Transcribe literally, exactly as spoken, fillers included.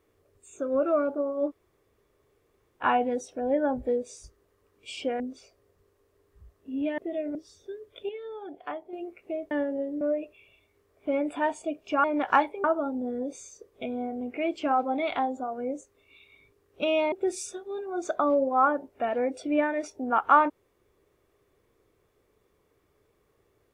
So adorable. I just really love this shirt. Yeah, they're so cute. I think they did a really fantastic job, and I think job on this, and a great job on it as always. And this one was a lot better, to be honest, not on